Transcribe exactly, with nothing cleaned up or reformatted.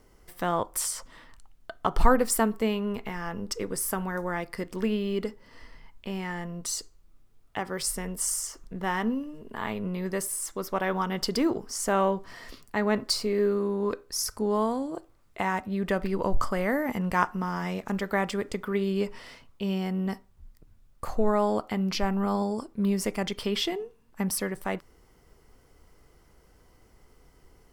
felt a part of something, and it was somewhere where I could lead. And ever since then, I knew this was what I wanted to do. So I went to school at U W Eau Claire and got my undergraduate degree in choral and general music education. I'm certified